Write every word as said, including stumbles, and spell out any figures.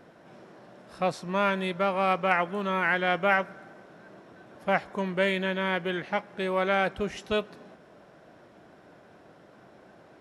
خصمان بغى بعضنا على بعض فاحكم بيننا بالحق ولا تشطط